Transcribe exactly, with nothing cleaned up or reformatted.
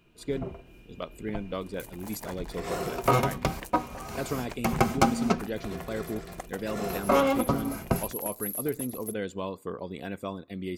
It's good. There's about three hundred dogs that at least I like so far. All right. That's from At Game. If you want to see more projections in Player Pool, they're available down there on Patreon. Also offering other things over there as well for all the N F L and N B A